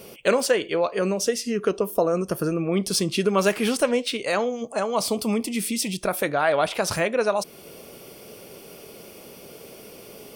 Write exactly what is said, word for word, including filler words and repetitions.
Eu não sei, eu, eu não sei se o que eu tô falando tá fazendo muito sentido, mas é que justamente é um, é um assunto muito difícil de trafegar. Eu acho que as regras, elas